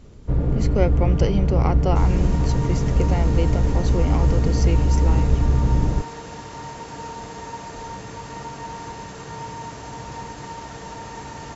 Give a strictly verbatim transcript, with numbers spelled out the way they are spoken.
This could have prompted him to utter unsophisticated and blatant falsehood in order to save his life.